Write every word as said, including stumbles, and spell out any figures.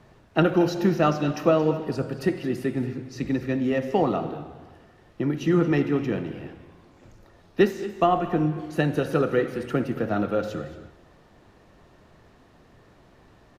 And of course, two thousand twelve is a particularly significant year for London, in which you have made your journey here. This Barbican Centre celebrates its twenty-fifth anniversary.